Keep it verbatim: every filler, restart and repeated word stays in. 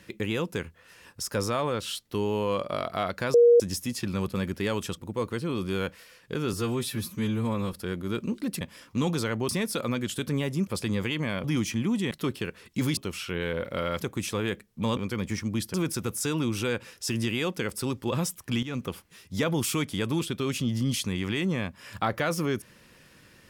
риэлтор сказала, что, оказывается, действительно, вот она говорит, я вот сейчас покупала квартиру, это за восемьдесят миллионов. Я говорю, ну, для тебя много заработать. Она говорит, что это не один в последнее время молодые очень люди, тиктокеры, и выставившие такой человек, молодой в интернете, очень быстро. Оказывается, это целый уже среди риэлторов, целый пласт клиентов. Я был в шоке, я думал, что это очень единичное явление, а оказывается...